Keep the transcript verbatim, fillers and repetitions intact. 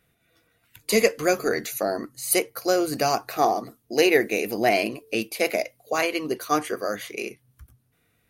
Ticket brokerage firm sit clothes dot com later gave Lang a ticket, quieting the controversy.